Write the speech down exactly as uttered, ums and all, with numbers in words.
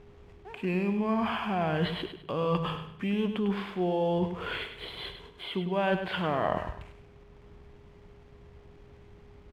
Gemma has a beautiful sweater.